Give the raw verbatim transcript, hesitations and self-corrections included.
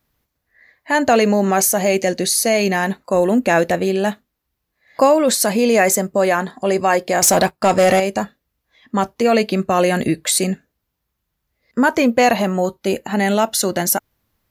Häntä oli muun muassa heitelty seinään koulun käytävillä. Koulussa hiljaisen pojan oli vaikea saada kavereita. Matti olikin paljon yksin. Matin perhe muutti hänen lapsuutensa